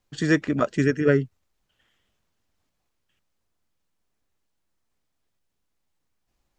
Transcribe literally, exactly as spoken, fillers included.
चीजें चीजें थी भाई।